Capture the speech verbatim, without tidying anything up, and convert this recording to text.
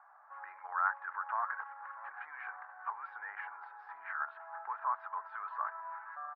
Being more active or talkative, confusion, hallucinations, seizures, or thoughts about suicide.